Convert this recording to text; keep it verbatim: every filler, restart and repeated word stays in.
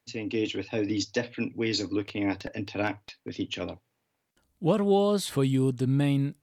to engage with how these different ways of looking at it interact with each other. What was for you the main